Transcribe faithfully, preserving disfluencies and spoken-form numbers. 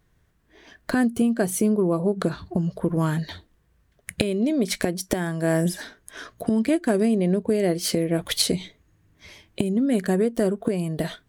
kandi tinkasingurwahoga omu kurwana. Enimi kikagitangaaza kwonka ekaba eine n'okwerariikirira kukye. Enimi ekaba etarikwenda